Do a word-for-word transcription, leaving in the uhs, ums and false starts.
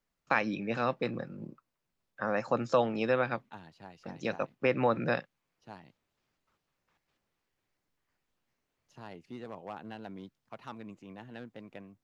ฝ่ายหญิงนี่เขาก็เป็นเหมือนอะไรคนทรงอย่างนี้ด้วยป่ะครับอ่าใช่ใช่ใช่เป็นเกี่ยวกับเวทมนต์ด้วยใช่ใช่พี่จะบอกว่านั่นแหละมีเขาทำกันจริงๆนะแล้วมันเป็นกัน